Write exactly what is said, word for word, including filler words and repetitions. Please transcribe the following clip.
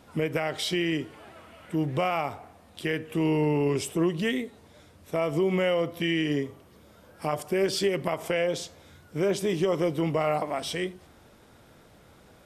μεταξύ του Μπα και του Στρούγκη, θα δούμε ότι αυτές οι επαφές δεν στοιχειοθετούν παράβαση.